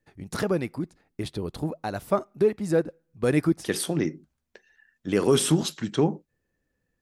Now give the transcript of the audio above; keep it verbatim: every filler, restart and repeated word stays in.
Une très bonne écoute et je te retrouve à la fin de l'épisode. Bonne écoute. Quelles sont les, les ressources plutôt